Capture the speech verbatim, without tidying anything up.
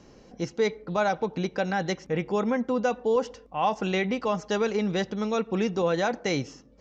इस पर एक बार आपको क्लिक करना है। देख, requirement to the post of lady constable in waste Bengal police दो हज़ार तेईस।